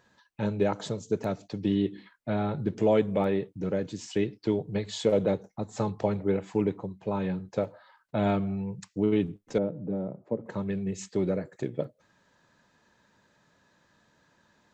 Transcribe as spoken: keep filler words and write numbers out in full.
and the actions that have to be uh, deployed by the registry to make sure that at some point we are fully compliant uh, um, with uh, the forthcoming NIS two directive.